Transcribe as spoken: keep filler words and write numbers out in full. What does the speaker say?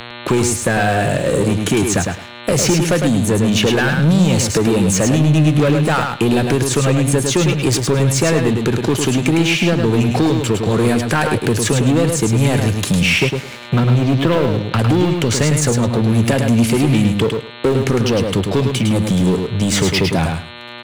questa ricchezza? Eh, si enfatizza, dice, la mia esperienza, l'individualità e la personalizzazione esponenziale del percorso di crescita, dove incontro con realtà e persone diverse mi arricchisce, ma mi ritrovo adulto senza una comunità di riferimento o un progetto continuativo di società.